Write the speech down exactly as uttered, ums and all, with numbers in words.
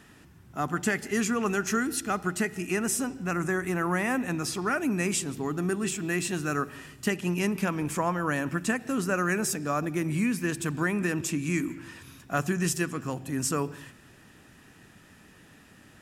Uh, protect Israel and their troops. God, protect the innocent that are there in Iran and the surrounding nations, Lord, the Middle Eastern nations that are taking incoming from Iran. Protect those that are innocent, God, and again, use this to bring them to you uh, through this difficulty. And so